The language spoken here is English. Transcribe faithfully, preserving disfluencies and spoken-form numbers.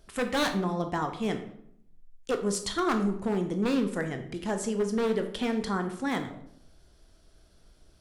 forgotten all about him. It was Tom who coined the name for him because he was made of Canton flannel.